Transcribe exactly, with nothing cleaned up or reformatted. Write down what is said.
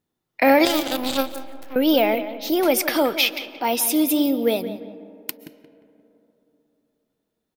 Early in his career, he was coached by Susie Wynn.